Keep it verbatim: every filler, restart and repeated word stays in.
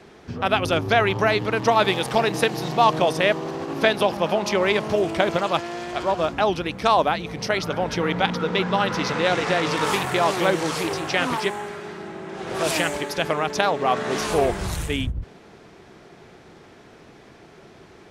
And that was a very brave bit of driving as Colin Simpson's Marcos here fends off the Venturi of Paul Cope, another uh, rather elderly car that. You can trace the Venturi back to the mid nineties in the early days of the V P R Global G T Championship. The first championship Stefan Rattel rather was for the